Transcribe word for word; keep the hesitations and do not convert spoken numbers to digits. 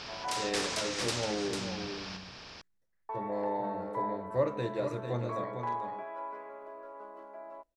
eh, hay como un, como, como un corte y ya se pone, se pone,